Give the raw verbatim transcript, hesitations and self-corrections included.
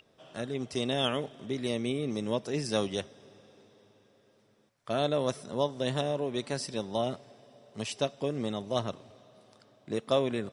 الامتناع باليمين من وطئ الزوجة. قال والظهار بكسر الضاء مشتق من الظهر، لقول